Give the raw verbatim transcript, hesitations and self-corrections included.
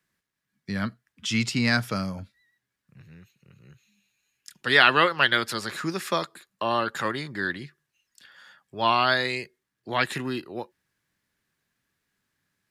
Yep. G T F O. Mm-hmm, mm-hmm. But yeah, I wrote in my notes, I was like, who the fuck are Cody and Gertie? Why, why could we... Wh-